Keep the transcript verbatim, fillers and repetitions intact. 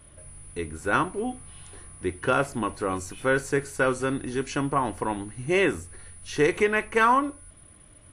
Example: the customer transferred six thousand Egyptian pounds from his checking account